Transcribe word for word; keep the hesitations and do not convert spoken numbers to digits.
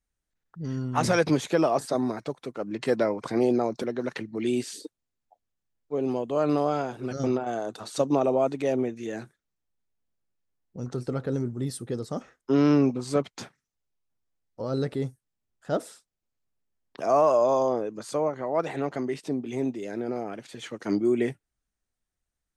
امم حصلت مشكلة أصلا مع توك توك قبل كده واتخانقنا وقلت له أجيب لك البوليس. والموضوع إن هو إحنا اه كنا اتعصبنا على بعض جامد يعني. وانت قلت له اكلم البوليس وكده صح؟ امم بالظبط. هو قال لك ايه؟ خف؟ اه اه بس هو كان واضح إن هو كان بيشتم بالهندي، يعني أنا معرفتش هو كان بيقول إيه.